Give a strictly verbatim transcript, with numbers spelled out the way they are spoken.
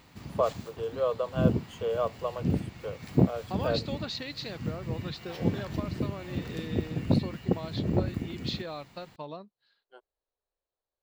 farklı geliyor. Adam her şeye atlamak istiyor. Her Ama her... işte o da şey için yapıyor abi. O da işte onu yaparsam hani e, bir sonraki maaşımda iyi bir şey artar falan.